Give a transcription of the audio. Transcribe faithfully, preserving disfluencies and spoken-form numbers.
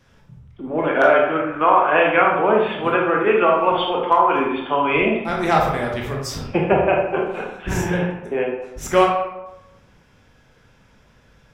Good morning. Uh, good night. How you going, boys? Whatever it is, I've lost what time it is this time of year. Only half an hour difference. Yeah. Scott?